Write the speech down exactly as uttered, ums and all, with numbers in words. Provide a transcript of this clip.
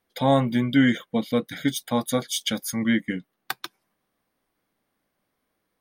Тоо нь дэндүү их болоод дахиж тооцоолж чадсангүй гэв.